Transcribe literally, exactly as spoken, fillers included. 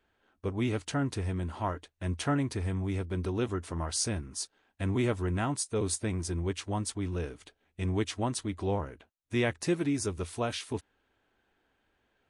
But we have turned to him in heart, and turning to him we have been delivered from our sins, and we have renounced those things in which once we lived, in which once we gloried, the activities of the flesh fulfilled.